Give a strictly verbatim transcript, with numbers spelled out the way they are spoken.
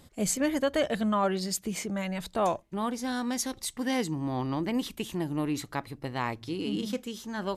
Εσύ μέχρι τότε γνώριζες τι σημαίνει αυτό? Γνώριζα μέσα από τις σπουδές μου μόνο. Δεν είχε τύχει να γνωρίσω κάποιο παιδάκι. Mm. Είχε τύχει να δω